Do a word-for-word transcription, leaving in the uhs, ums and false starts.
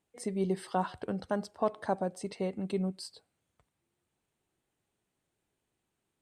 zivile Fracht- und Transportkapazitäten genutzt.